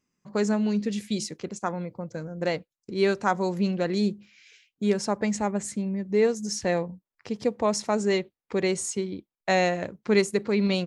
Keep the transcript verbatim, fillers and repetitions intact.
uma coisa muito difícil que eles estavam me contando, André. E eu estava ouvindo ali e eu só pensava assim, meu Deus do céu, o que, que eu posso fazer por esse, é, por esse depoimento?